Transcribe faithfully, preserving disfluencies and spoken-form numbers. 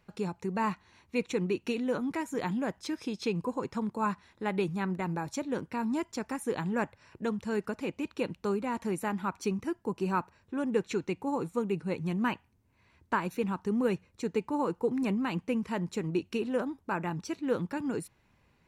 Kỳ họp thứ ba, việc chuẩn bị kỹ lưỡng các dự án luật trước khi trình Quốc hội thông qua là để nhằm đảm bảo chất lượng cao nhất cho các dự án luật, đồng thời có thể tiết kiệm tối đa thời gian họp chính thức của kỳ họp, luôn được Chủ tịch Quốc hội Vương Đình Huệ nhấn mạnh. Tại phiên họp thứ mười, Chủ tịch Quốc hội cũng nhấn mạnh tinh thần chuẩn bị kỹ lưỡng, bảo đảm chất lượng các nội dung.